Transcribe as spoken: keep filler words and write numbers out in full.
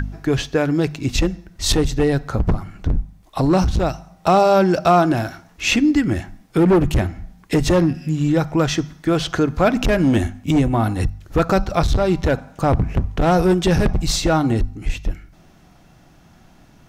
göstermek için secdeye kapandı. Allah da al-ane, şimdi mi, ölürken, ecel yaklaşıp göz kırparken mi iman et? Fakat asayte kabl, daha önce hep isyan etmiştin.